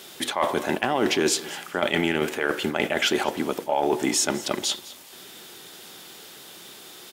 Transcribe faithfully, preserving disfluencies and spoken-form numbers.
You talk with an allergist for how immunotherapy might actually help you with all of these symptoms.